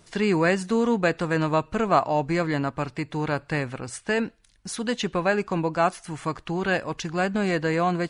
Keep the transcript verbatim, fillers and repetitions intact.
tri u Es-duru, Beethovenova prva objavljena partitura te vrste. Sudeći po velikom bogatstvu fakture, očigledno je da je on već